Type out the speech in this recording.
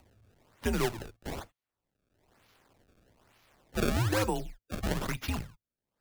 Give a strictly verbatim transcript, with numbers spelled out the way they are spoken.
Turn it over. Level eighteen.